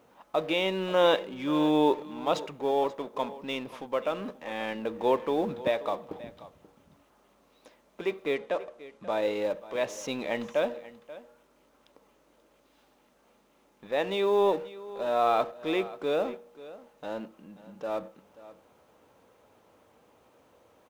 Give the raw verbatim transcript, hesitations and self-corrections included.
Again, uh, you must go to company info button and go to backup. Click it by uh, pressing enter. When you uh, click uh, and the